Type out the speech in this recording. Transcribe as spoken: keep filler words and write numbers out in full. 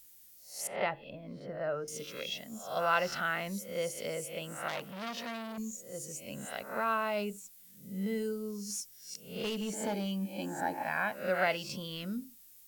step into those situations. A lot of times this is things like meal trains, this is things like rides, moves, babysitting, things like that. The Ready team